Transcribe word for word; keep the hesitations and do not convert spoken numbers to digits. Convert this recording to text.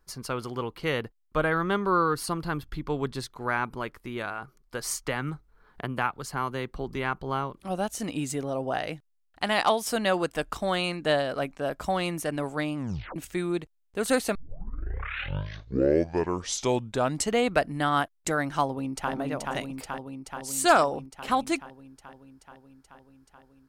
since I was a little kid. But I remember sometimes people would just grab like the uh, the stem, and that was how they pulled the apple out. Oh, that's an easy little way. And I also know with the coin, the like the coins and the ring food, those are some that are still done today, but not during Halloween time. Halloween I don't time, think. Halloween time, Halloween, so Halloween, Celtic. Halloween, Halloween, Halloween, Halloween, Halloween,